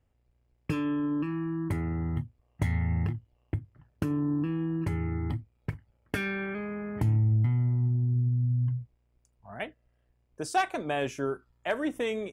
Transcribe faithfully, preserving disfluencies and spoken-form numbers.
All right. The second measure, everything